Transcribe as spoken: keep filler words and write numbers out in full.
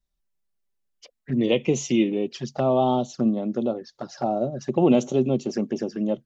Pues mira que sí, de hecho estaba soñando la vez pasada, hace como unas tres noches empecé a soñar